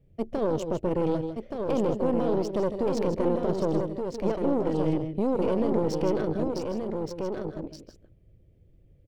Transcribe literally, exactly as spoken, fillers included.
talouspaperilla ennen kuin valmistelet työskentelytasolla ja uudelleen juuri ennen ruiskeen antamista.